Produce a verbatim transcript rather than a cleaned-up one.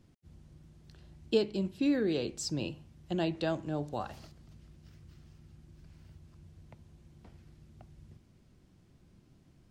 It infuriates me, and I don't know why.